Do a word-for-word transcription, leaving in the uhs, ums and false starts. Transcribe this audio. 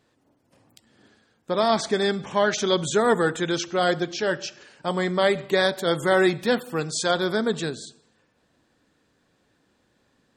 But ask an impartial observer to describe the church, and we might get a very different set of images.